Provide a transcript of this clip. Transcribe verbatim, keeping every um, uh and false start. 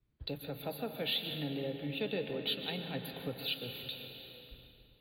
Der Verfasser verschiedener Lehrbücher der deutschen Einheitskurzschrift.